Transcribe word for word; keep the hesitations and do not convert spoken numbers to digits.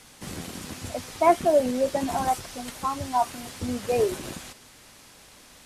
Especially with an election coming up in a few days.